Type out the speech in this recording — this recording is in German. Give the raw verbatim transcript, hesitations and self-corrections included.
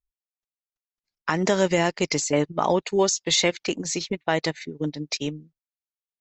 Andere Werke desselben Autors beschäftigen sich mit weiterführenden Themen.